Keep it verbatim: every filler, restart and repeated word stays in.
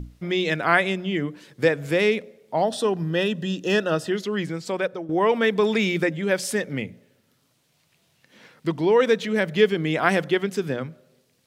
me and I in you, that they also may be in us. Here's the reason, so that the world may believe that you have sent me. The glory that you have given me, I have given to them,